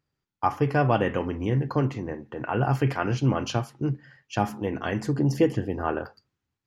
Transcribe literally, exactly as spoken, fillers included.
Afrika war der dominierende Kontinent, denn alle afrikanischen Mannschaften schafften den Einzug ins Viertelfinale.